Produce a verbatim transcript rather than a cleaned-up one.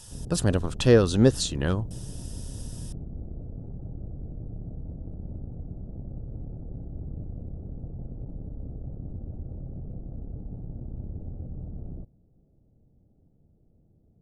That's made up of tales and myths, you know.